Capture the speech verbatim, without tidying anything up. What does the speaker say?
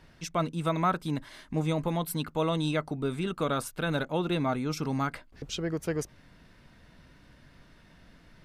Hiszpan Iwan Martin, mówią pomocnik Polonii Jakub Wilk oraz trener Odry Mariusz Rumak. W przebiegu całego